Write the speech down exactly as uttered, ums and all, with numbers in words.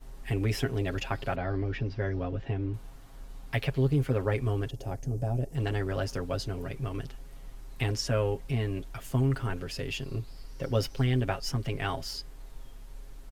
and we certainly never talked about our emotions very well with him. I kept looking for the right moment to talk to him about it, and then I realized there was no right moment. And so in a phone conversation that was planned about something else,